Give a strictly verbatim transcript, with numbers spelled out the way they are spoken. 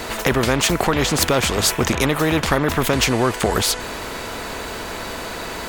a prevention coordination specialist with the Integrated Primary Prevention Workforce.